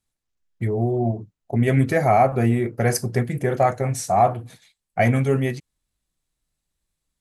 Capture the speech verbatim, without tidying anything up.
Eu comia muito errado, aí parece que o tempo inteiro eu tava cansado, aí não dormia